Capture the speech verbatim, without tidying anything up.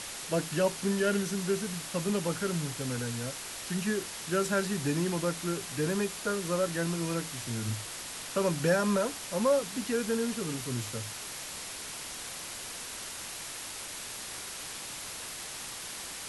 Bak yaptın yer misin dese bir tadına bakarım muhtemelen ya. Çünkü biraz her şeyi deneyim odaklı, denemekten zarar gelmez olarak düşünüyorum. Tamam beğenmem ama bir kere denemiş olurum sonuçta.